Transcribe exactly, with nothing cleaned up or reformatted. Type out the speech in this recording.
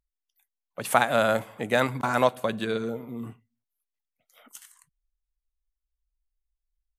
vagy fá, uh, igen, bánat, vagy uh,